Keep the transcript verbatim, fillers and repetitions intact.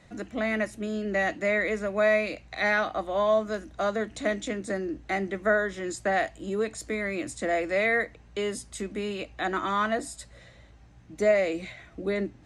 The planets mean that there is a way out of all the other tensions and, and diversions that you experience today. There is to be an honest day when